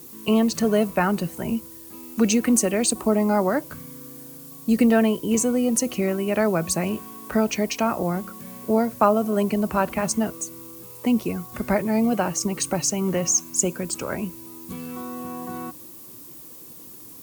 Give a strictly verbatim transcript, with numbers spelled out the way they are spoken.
and to live bountifully. Would you consider supporting our work? You can donate easily and securely at our website, pearl church dot org, or follow the link in the podcast notes. Thank you for partnering with us in expressing this sacred story.